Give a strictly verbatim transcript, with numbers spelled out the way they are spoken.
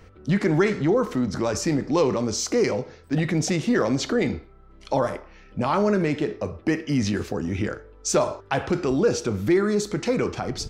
You can rate your food's glycemic load on the scale that you can see here on the screen. All right, now I want to make it a bit easier for you here. So I put the list of various potato types